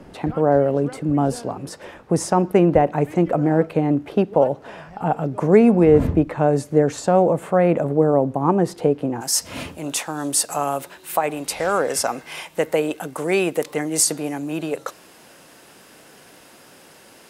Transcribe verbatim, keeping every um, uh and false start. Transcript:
temporarily to Muslims was something that I think American people uh, agree with, because they're so afraid of where Obama's taking us in terms of fighting terrorism, that they agree that there needs to be an immediate